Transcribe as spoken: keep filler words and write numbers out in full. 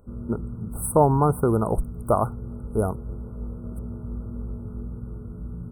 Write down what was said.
Sommaren tjugohundraåtta igen.